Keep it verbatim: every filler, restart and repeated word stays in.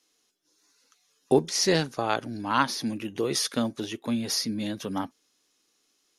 Observar um máximo de dois campos de conhecimento na